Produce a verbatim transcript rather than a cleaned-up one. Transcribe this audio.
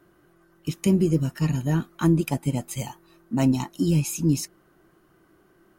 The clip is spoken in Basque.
Irtenbide bakarra da handik ateratzea, baina ia ezinezkoa.